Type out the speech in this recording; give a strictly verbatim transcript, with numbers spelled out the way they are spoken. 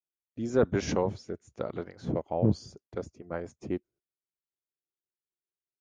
Dieser Bischof setzte allerdings voraus, dass die Majestät